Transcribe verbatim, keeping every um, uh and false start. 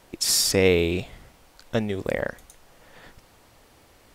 say a new layer.